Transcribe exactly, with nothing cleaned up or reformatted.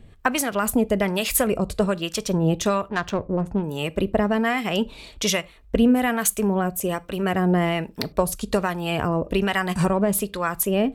aby sme vlastne teda nechceli od toho dieťaťa niečo, na čo vlastne nie je pripravené, hej. Čiže primeraná stimulácia, primerané poskytovanie alebo primerané hrové situácie